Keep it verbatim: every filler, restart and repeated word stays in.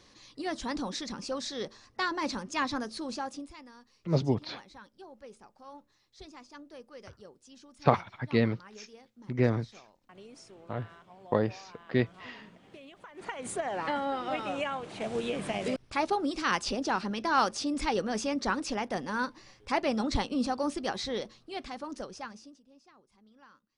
因为传统市场休市，大卖场架上的促销青菜呢，今天晚上又被扫空，剩下相对贵的有机蔬菜，让妈妈有点买不下手。马铃薯啦，红萝卜 ，OK， 便宜换菜色啦，不一定要全部叶菜类。台风米塔前脚还没到，青菜有没有先涨起来等呢？台北农产运销公司表示，因为台风走向星期天下午才明朗。